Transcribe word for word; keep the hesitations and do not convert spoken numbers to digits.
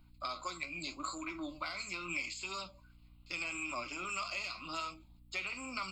à, có những nhiều cái khu để buôn bán như ngày xưa, cho nên mọi thứ nó ế ẩm hơn. Cho đến năm